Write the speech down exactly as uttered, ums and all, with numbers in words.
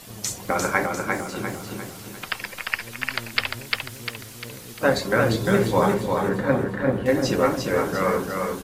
但什么样的情况？就是看看天气吧，基本上。